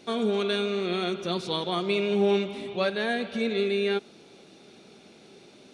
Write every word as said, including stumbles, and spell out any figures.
الله لانتصر منهم ولكن لي